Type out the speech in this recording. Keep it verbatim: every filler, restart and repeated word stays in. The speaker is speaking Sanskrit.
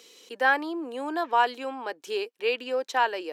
इदानीं न्यून वाल्यूम् मध्ये रेडियो चालय।